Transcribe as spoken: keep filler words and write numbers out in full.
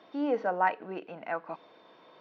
he is a lightweight in alcohol